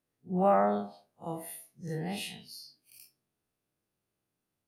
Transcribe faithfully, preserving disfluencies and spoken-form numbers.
world of the nations.